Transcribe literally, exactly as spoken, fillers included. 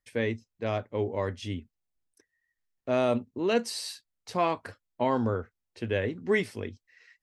faith dot org. Um, let's talk armor today briefly.